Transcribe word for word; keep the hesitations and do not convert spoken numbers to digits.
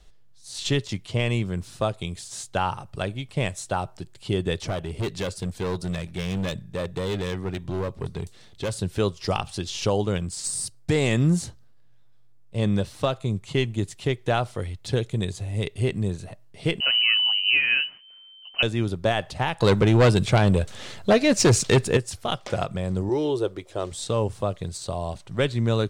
shit you can't even fucking stop. Like, you can't stop the kid that tried to hit Justin Fields in that game that, that day that everybody blew up with. The Justin Fields drops his shoulder and spins, and the fucking kid gets kicked out for taking his hitting his hitting because he was a bad tackler, but he wasn't trying to. Like, it's just it's it's fucked up, man. The rules have become so fucking soft. Reggie Miller